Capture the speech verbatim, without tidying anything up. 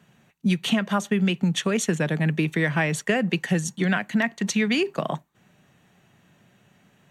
you can't possibly be making choices that are going to be for your highest good because you're not connected to your vehicle.